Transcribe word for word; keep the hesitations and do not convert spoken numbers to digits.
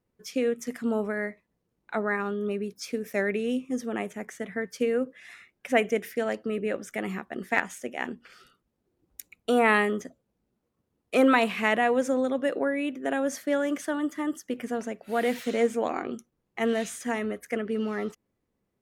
to to come over around maybe two thirty is when I texted her too, because I did feel like maybe it was going to happen fast again. And in my head, I was a little bit worried that I was feeling so intense, because I was like, what if it is long? And this time it's going to be more intense.